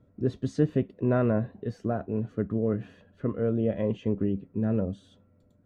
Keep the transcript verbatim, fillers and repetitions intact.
The specific "nana" is Latin for dwarf, from earlier Ancient Greek "nanos".